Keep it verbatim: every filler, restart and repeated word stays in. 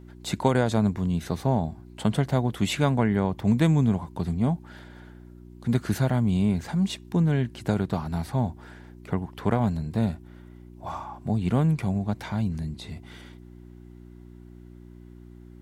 직거래 하자는 분이 있어서 전철 타고 두 시간 걸려 동대문으로 갔거든요. 근데 그 사람이 삼십 분을 기다려도 안 와서 결국 돌아왔는데 와, 뭐 이런 경우가 다 있는지.